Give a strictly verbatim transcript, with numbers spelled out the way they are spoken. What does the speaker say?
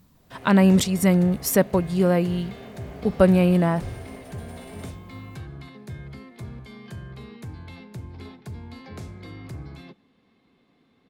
A na jejím řízení se podílejí úplně jiné.